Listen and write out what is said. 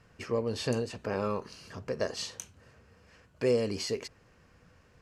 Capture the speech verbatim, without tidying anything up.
Robinson, it's about, I bet that's barely six.